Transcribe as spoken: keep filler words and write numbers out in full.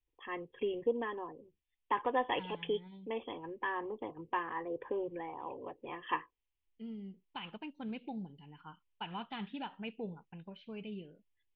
ทานคลีนขึ้นมาหน่อยตักก็จะใส่อืแค่พริกไม่มใส่น้ำตาลไม่ใส่น้ำปลาอะไรเพิ่มแล้วแบบเนี้ยค่ะอืมป่านก็เป็นคนไม่ปรุงเหมือนกันนะคะป่านว่าการที่แบบไม่ปรุงอ่ะมันก็ช่วยได้เยอะ